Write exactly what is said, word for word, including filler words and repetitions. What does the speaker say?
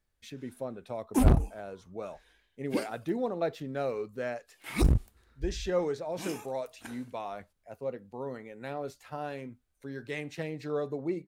should be fun to talk about as well. Anyway, I do want to let you know that this show is also brought to you by Athletic Brewing, and now it's time for your game changer of the week.